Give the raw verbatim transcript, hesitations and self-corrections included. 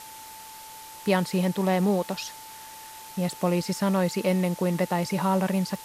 Pian siihen tulee muutos. Miespoliisi sanoisi ennen kuin vetäisi haalarinsa